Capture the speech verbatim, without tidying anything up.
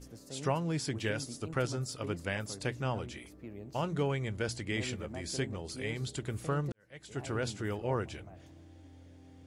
strongly suggests the presence of advanced technology. Ongoing investigation of these signals aims to confirm their extraterrestrial origin.